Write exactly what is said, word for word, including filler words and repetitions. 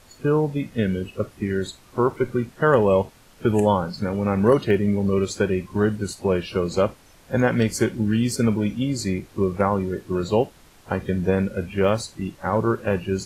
till the image appears perfectly parallel to the lines. Now when I'm rotating, you'll notice that a grid display shows up, and that makes it reasonably easy to evaluate the result. I can then adjust the outer edges